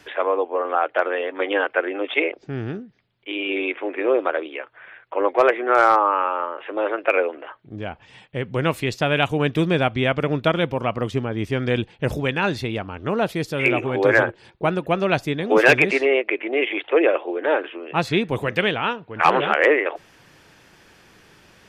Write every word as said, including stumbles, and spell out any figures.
sábado por la tarde, mañana, tarde y noche, uh-huh. y funcionó de maravilla. Con lo cual ha sido una Semana Santa redonda. Ya. Eh, bueno, Fiesta de la Juventud me da pie a preguntarle por la próxima edición del el Juvenal, se llama, ¿no? Las Fiestas sí, de la Juventud. ¿Cuándo, ¿Cuándo las tienen Juvenal ustedes? Que tiene, que tiene su historia, el Juvenal. Ah, sí, pues cuéntemela. cuéntemela. Vamos a ver.